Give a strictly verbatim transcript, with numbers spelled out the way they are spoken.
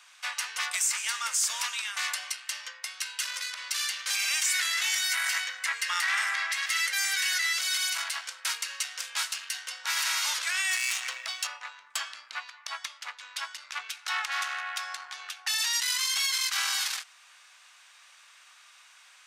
que se llama Sonia, que es mamá. Ok.